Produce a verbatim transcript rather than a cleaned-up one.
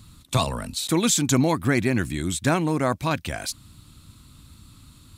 tolerance. To listen to more great interviews, download our podcast.